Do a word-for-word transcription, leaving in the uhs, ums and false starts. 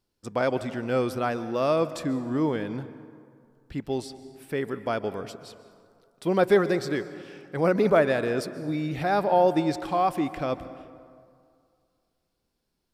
As a Bible teacher knows that I love to ruin people's favorite Bible verses. It's one of my favorite things to do. And what I mean by that is we have all these coffee cup